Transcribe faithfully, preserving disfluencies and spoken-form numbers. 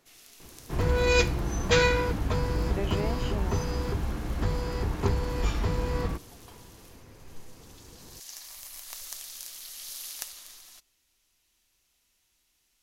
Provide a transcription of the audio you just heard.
Для женщины.